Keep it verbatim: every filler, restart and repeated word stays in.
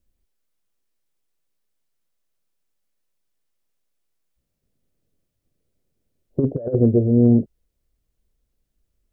Sí, claro, siempre es un,